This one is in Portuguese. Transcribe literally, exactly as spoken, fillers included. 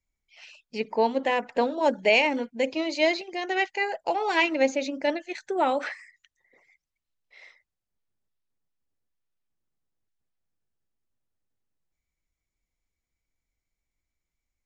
De como tá tão moderno, daqui uns dias a gincana vai ficar online, vai ser gincana virtual.